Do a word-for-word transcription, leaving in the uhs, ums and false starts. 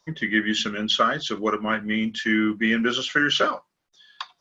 to give you some insights of what it might mean to be in business for yourself.